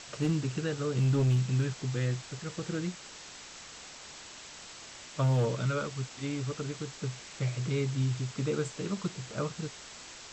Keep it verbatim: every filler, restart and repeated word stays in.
ترند كده اللي هو اندومي اندومي في كوبايات، فاكر الفترة دي؟ اه انا بقى كنت ايه الفترة دي، كنت في اعدادي في ابتدائي، بس تقريبا كنت في اواخر